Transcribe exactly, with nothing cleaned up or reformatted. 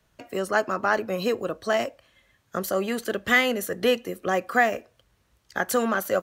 Feels like my body been hit with a plaque. I'm so used to the pain, it's addictive, like crack. I tune myself